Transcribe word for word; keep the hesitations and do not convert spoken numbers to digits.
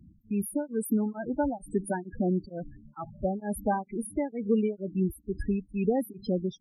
die Servicenummer überlastet sein könnte. Ab Donnerstag ist der reguläre Dienstbetrieb wieder sichergestellt.